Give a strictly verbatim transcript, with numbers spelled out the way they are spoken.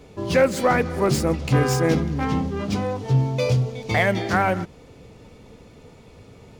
just right for some kissing, and I'm